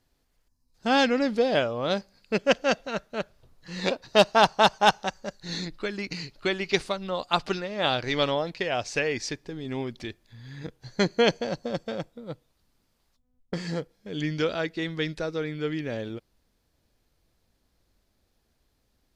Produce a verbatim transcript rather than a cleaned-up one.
Ah, non è vero, eh? Quelli, quelli che fanno apnea arrivano anche a sei sette minuti. L'indo- ah, che ha inventato l'indovinello.